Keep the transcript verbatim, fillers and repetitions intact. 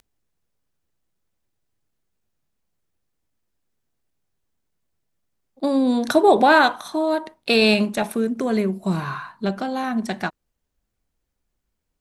อืมเขาบอกว่าคลอดเองจะฟื้นตัวเร็วกว่าแล้วก็ร่างจะกลับ